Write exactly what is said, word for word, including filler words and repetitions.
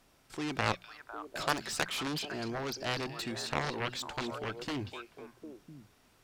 about conic sections and what was added to SolidWorks twenty fourteen.